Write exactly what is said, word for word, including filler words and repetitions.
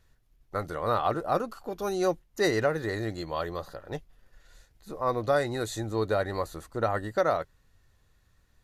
なんていうのかな、歩、歩くことによって得られるエネルギーもありますからね。あの、第二の心臓であります、ふくらはぎから